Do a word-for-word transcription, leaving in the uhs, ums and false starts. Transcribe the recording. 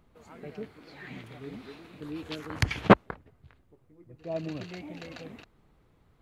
बैठो